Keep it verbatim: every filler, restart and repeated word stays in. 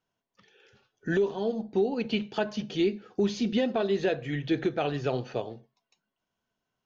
Le rampo était pratiqué aussi bien par les adultes que par les enfants.